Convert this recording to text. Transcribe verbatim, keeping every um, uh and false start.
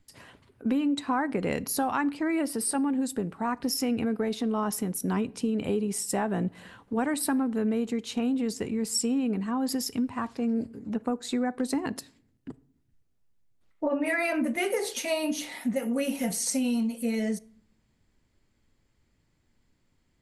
being targeted. So I'm curious, as someone who's been practicing immigration law since nineteen eighty-seven, what are some of the major changes that you're seeing, and how is this impacting the folks you represent? Well, Miriam, the biggest change that we have seen is